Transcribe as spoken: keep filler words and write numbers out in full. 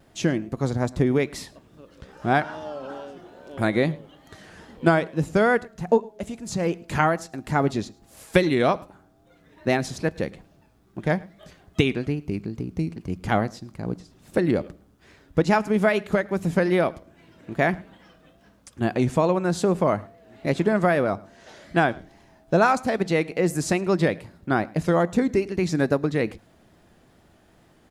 tune because it has two weeks. Right? Thank you. Now, the third... T- oh, if you can say carrots and cabbages fill you up, then it's a slip jig. Okay? Deedle-dee, deedle-dee, deedle-dee. Carrots and cabbages fill you up. But you have to be very quick with the fill you up. Okay? Now, are you following this so far? Yes, you're doing very well. Now, the last type of jig is the single jig. Now, if there are two deedle-dees in a double jig,